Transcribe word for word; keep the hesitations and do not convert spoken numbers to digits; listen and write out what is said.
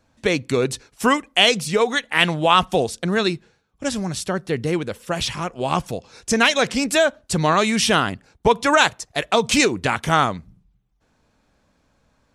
baked goods, fruit, eggs, yogurt, and waffles. And really, who doesn't want to start their day with a fresh, hot waffle? Tonight, La Quinta, tomorrow you shine. Book direct at L Q dot com.